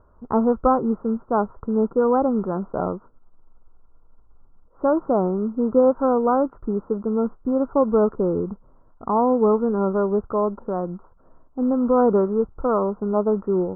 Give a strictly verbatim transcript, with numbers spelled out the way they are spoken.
I have brought you some stuff to make your wedding dress of." So saying, he gave her a large piece of the most beautiful brocade, all woven over with gold threads, and embroidered with pearls and other jewels.